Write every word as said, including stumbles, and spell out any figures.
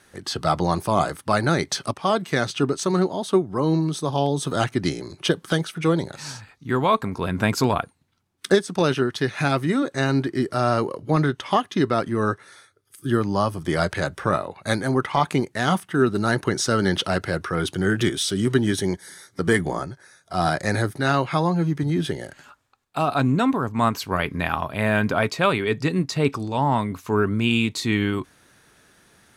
To Babylon five, by night, a podcaster, but someone who also roams the halls of academe. Chip, thanks for joining us. You're welcome, Glenn. Thanks a lot. It's a pleasure to have you, and uh, wanted to talk to you about your your love of the iPad Pro. And, and we're talking after the nine point seven inch iPad Pro has been introduced. So you've been using the big one, uh, and have now, how long have you been using it? Uh, a number of months right now. And I tell you, it didn't take long for me to